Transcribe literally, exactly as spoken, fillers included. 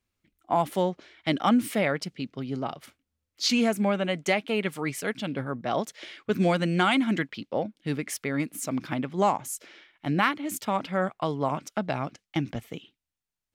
Awful and unfair to people you love. She has more than a decade of research under her belt with more than nine hundred people who've experienced some kind of loss, and that has taught her a lot about empathy.